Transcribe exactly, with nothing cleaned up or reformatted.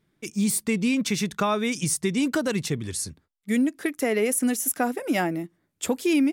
E, istediğin çeşit kahveyi istediğin kadar içebilirsin. Günlük kırk T L'ye sınırsız kahve mi yani? Çok iyi mi?